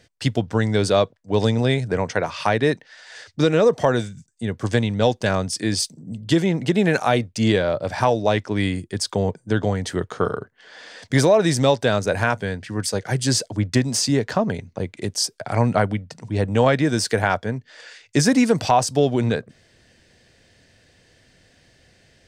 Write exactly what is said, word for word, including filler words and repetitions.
people bring those up willingly. They don't try to hide it. But then another part of, you know, preventing meltdowns is giving getting an idea of how likely it's going they're going to occur. Because a lot of these meltdowns that happen, people are just like, I just we didn't see it coming. Like it's I don't I we we had no idea this could happen. Is it even possible when it,